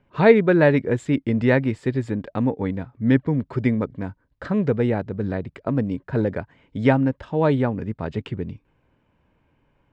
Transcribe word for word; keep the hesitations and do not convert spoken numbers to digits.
ꯍꯥꯏꯔꯤꯕ ꯂꯥꯏꯔꯤꯛ ꯑꯁꯤ ꯏꯟꯗꯤꯌꯥꯒꯤ ꯁꯤꯇꯤꯖꯦꯟ ꯑꯃ ꯑꯣꯏꯅ ꯃꯤꯄꯨꯝ ꯈꯨꯗꯤꯡꯃꯛꯅ ꯈꯪꯗꯕ ꯌꯥꯗꯕ ꯂꯥꯏꯔꯤꯛ ꯑꯃꯅꯤ ꯈꯜꯂꯒ ꯌꯥꯝꯅ ꯊꯋꯥꯏ ꯌꯥꯎꯅꯗꯤ ꯄꯥꯖꯈꯤꯕꯅꯤ꯫